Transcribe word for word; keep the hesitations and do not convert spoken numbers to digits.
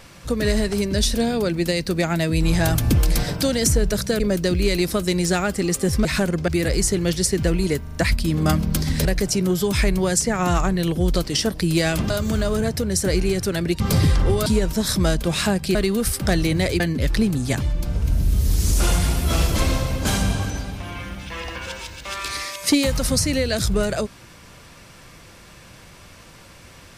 إلى هذه النشرة والبداية بعناوينها. تونس تختار الدولية لفض نزاعات الاستثمار حرب برئيس المجلس الدولي للتحكيم. حركة نزوح واسعة عن الغوطة الشرقية. مناورات إسرائيلية أمريكية وكية ضخمة تحاكي وفقا لنائب إقليمية. في تفاصيل الأخبار أو